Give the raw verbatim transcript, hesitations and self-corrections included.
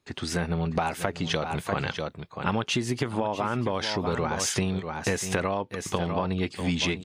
که تو ذهنمون برفک ایجاد میکنه. اما چیزی که واقعا باش روبرو هستیم، اضطراب به عنوان یک ویژگی